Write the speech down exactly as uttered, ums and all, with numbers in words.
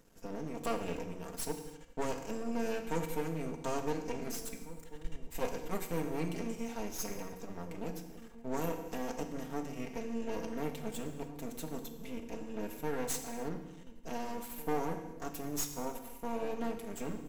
مثلا يقابل الأمينو أسيد، والبورت فريم يقابل الاس تي. فالبورت فريم رينج اللي هي هاي السريعة مثل ما قلت، وأن هذه النيتروجين ترتبط بالفيرس ايون four atoms of nitrogen